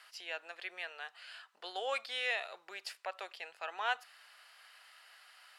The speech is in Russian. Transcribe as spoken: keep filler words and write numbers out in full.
вести одновременно блоги, быть в потоке информации.